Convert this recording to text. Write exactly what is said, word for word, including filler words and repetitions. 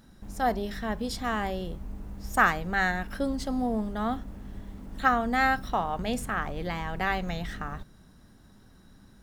สวัสดีค่ะพี่ชัยสายมาครึ่งชั่วโมงเนาะคราวหน้าขอไม่สายแล้วได้ไหมคะ